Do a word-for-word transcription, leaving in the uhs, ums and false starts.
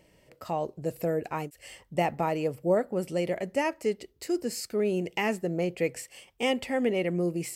called The Third Eye. That body of work was later adapted to the screen as The Matrix and Terminator movies.